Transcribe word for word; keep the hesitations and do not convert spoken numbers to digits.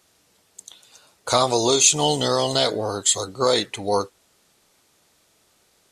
Convolutional neural networks are great to work